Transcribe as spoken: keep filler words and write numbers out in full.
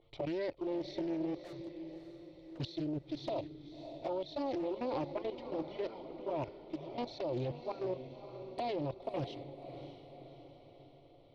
Tɔyɛ wɔnsini no kusini pisa. Ɛwɔ sɛ yɛma aban dwumadie ahodoɔ a ɛgyina sɛ yɛboa no ɛyɛ n'akoma so.